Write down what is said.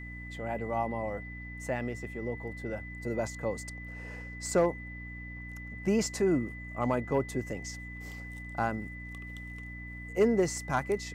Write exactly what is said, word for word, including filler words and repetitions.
or Adorama or Sammy's if you're local to the, to the West Coast. So these two are my go-to things. Um, in this package,